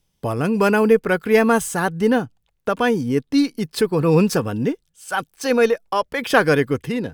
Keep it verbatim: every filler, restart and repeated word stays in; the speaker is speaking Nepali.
पलङ बनाउने प्रक्रियामा साथ दिन तपाईँ यति इच्छुक हुनुहुन्छ भन्ने साँच्चै मैले अपेक्षा गरेको थिइनँ।